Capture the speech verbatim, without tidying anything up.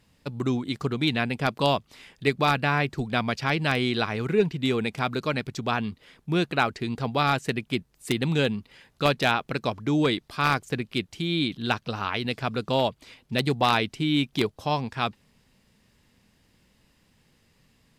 Blue Economy นั้นนะครับก็เรียกว่าได้ถูกนำมาใช้ในหลายเรื่องทีเดียวนะครับแล้วก็ในปัจจุบันเมื่อกล่าวถึงคำว่าเศรษฐกิจสีน้ำเงินก็จะประกอบด้วยภาคเศรษฐกิจที่หลากหลายนะครับแล้วก็นโยบายที่เกี่ยวข้องครับ